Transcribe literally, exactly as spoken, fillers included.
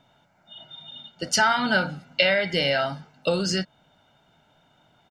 The town of Airedale owes its